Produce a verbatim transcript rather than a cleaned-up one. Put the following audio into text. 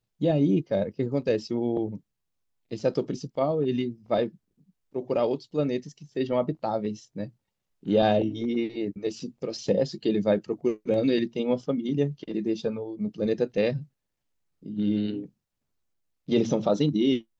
E aí, cara, o que que acontece? O, esse ator principal, ele vai procurar outros planetas que sejam habitáveis, né? E aí, nesse processo que ele vai procurando, ele tem uma família que ele deixa no, no planeta Terra e, e eles são fazendeiros,